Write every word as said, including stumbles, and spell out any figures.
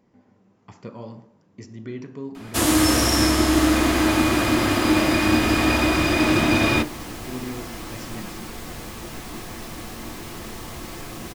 After all, it's debatable whether the portfolio resonates.